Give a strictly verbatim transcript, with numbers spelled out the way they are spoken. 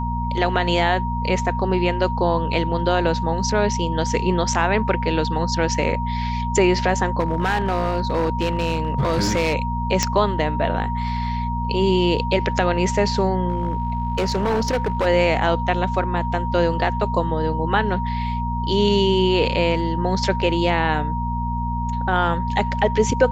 la humanidad está conviviendo con el mundo de los monstruos y no, se, y no saben porque los monstruos se, se disfrazan como humanos o tienen okay. o se esconden, ¿verdad? Y el protagonista es un, es un monstruo que puede adoptar la forma tanto de un gato como de un humano. Y el monstruo quería, uh, al principio